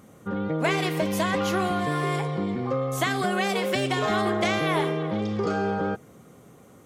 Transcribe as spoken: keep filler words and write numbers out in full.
Ready for touch room.